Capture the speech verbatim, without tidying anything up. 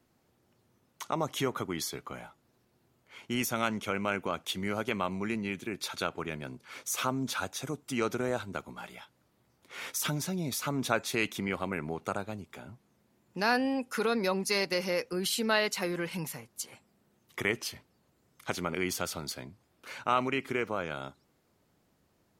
아마 기억하고 있을 거야. 이상한 결말과 기묘하게 맞물린 일들을 찾아보려면 삶 자체로 뛰어들어야 한다고 말이야. 상상이 삶 자체의 기묘함을 못 따라가니까. 난 그런 명제에 대해 의심할 자유를 행사했지. 그랬지. 하지만 의사 선생, 아무리 그래봐야